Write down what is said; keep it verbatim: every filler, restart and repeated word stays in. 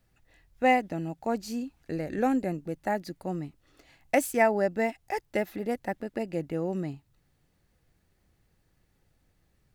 ƒe dɔnɔkɔdzi le London gbetadukɔ me. Esia wɔe be ete fli ɖe takpekpe geɖewo me.